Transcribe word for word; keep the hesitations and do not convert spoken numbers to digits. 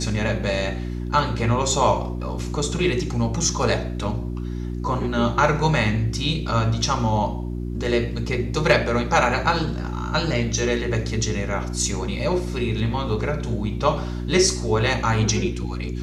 Bisognerebbe anche, non lo so, costruire tipo un opuscoletto con argomenti, uh, diciamo, delle, che dovrebbero imparare a, a leggere le vecchie generazioni e offrirle in modo gratuito le scuole ai genitori.